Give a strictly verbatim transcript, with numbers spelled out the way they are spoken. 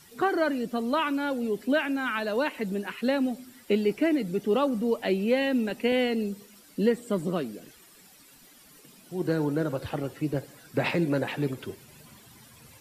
قرر يطلعنا ويطلعنا على واحد من أحلامه اللي كانت بتراوده أيام ما كان لسه صغير. هو ده واللي أنا بتحرك فيه ده ده حلم أنا حلمته.